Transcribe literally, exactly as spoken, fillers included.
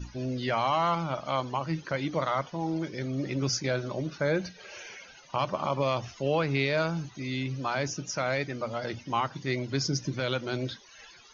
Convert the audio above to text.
Ja, äh, mache ich K I-Beratung im industriellen Umfeld, habe aber vorher die meiste Zeit im Bereich Marketing, Business Development